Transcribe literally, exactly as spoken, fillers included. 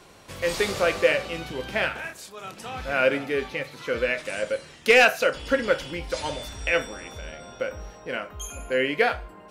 and things like that into account. That's what I'm talking uh, I didn't get a chance to show that guy, but gas are pretty much weak to almost everything. But, you know, there you go.